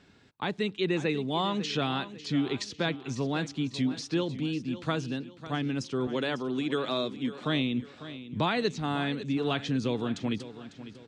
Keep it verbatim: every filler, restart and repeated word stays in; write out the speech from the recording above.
I think it is a long shot to expect Zelensky to still be the president, prime minister, whatever, leader of Ukraine by the time the election is over in twenty twenty.